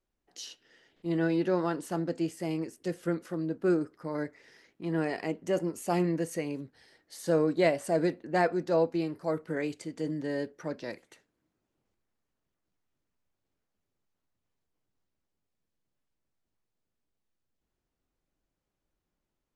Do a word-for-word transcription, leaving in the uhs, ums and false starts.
You know, you don't want somebody saying it's different from the book, or, you know, it, it doesn't sound the same. So yes, I would, that would all be incorporated in the project.